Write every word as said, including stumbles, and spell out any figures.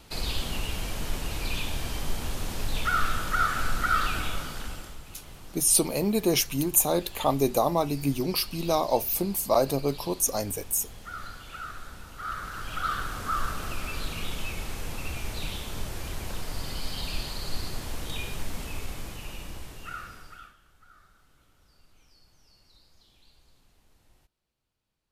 Bis zum Ende der Spielzeit kam der damalige Jungspieler auf fünf weitere Kurzeinsätze.